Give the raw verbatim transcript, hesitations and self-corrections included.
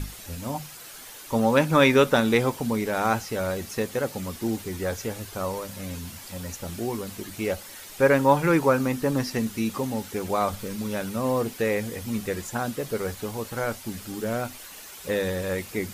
¿no? Como ves, no he ido tan lejos como ir a Asia, etcétera, como tú, que ya sí has estado en, en Estambul o en Turquía. Pero en Oslo igualmente me sentí como que, wow, estoy muy al norte, es, es muy interesante, pero esto es otra cultura eh, que,